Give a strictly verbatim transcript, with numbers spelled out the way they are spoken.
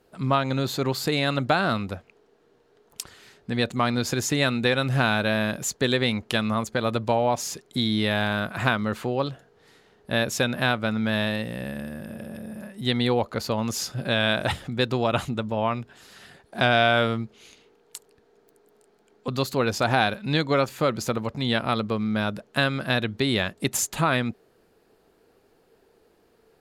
Magnus Rosén Band. Ni vet Magnus Rosén, det är den här eh, spelevinkeln. Han spelade bas i eh, Hammerfall. Eh, sen även med eh, Jimmy Åkessons eh, bedårande barn. Eh, och då står det så här. Nu går det att förbeställa vårt nya album med M R B. It's time